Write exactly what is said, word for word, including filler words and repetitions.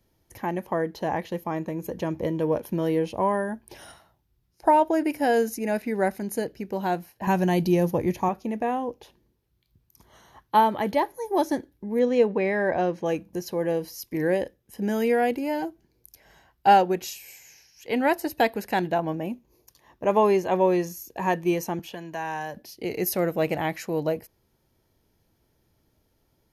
It's kind of hard to actually find things that jump into what familiars are. Probably because, you know, if you reference it, people have, have an idea of what you're talking about. Um, I definitely wasn't really aware of, like, the sort of spirit familiar idea, uh, which, in retrospect, was kind of dumb of me. But I've always, I've always had the assumption that it's sort of like an actual, like,